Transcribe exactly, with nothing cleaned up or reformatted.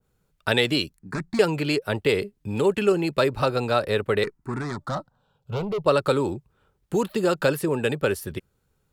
అనేది గట్టి అంగిలి అంటే నోటిలోని పైభాగంగా ఏర్పడే పుర్రె యొక్క రెండు పలకలు పూర్తిగా కలిసి ఉండని పరిస్థితి.